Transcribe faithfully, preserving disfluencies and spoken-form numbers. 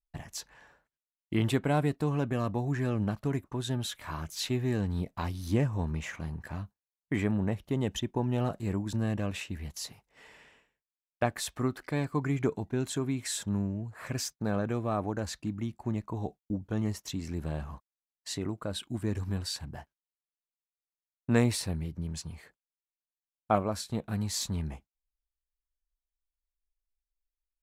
Rec. Jenže právě tohle byla bohužel natolik pozemská, civilní a jeho myšlenka, že mu nechtěně připomněla i různé další věci. Tak sprudka, jako když do opilcových snů chrstne ledová voda z kyblíku někoho úplně střízlivého, si Lukas uvědomil sebe. Nejsem jedním z nich. A vlastně ani s nimi.